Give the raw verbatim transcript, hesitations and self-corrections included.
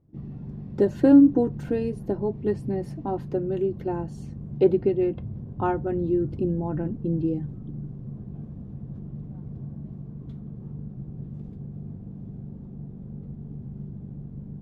The film portrays the hopelessness of the middle-class, educated urban youth in modern India.